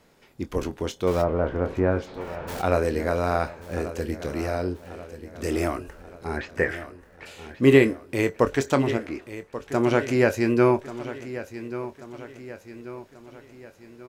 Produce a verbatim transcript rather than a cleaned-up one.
Y por supuesto dar las gracias a la delegada eh, territorial de León, a Esther. Miren, eh, ¿por qué estamos aquí? Estamos aquí haciendo... Estamos aquí haciendo... Estamos aquí haciendo... Estamos aquí haciendo...